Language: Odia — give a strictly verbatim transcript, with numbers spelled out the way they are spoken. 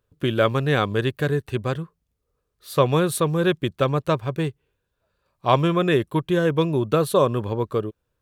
ପିଲାମାନେ ଆମେରିକାରେ ଥିବାରୁ, ସମୟ ସମୟରେ ପିତାମାତା ଭାବେ ଆମେମାନେ ଏକୁଟିଆ ଏବଂ ଉଦାସ ଅନୁଭବ କରୁ।